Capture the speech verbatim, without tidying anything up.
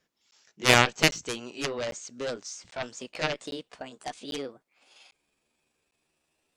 They are testing U S builds from security point of view.